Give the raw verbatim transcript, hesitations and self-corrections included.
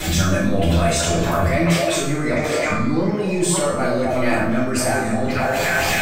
determine multiply score. Okay, so here we go. Normally you start by looking at numbers that multiply.